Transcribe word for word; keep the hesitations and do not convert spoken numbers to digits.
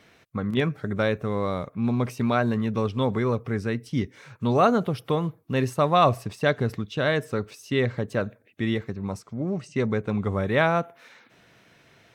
момент, когда этого м максимально не должно было произойти. Ну ладно то, что он нарисовался, всякое случается, все хотят переехать в Москву, все об этом говорят.